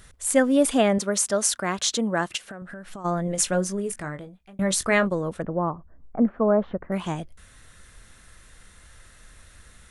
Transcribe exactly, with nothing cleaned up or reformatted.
Sylvia's hands were still scratched and roughed from her fall in Miss Rosalie's garden and her scramble over the wall, and Flora shook her head.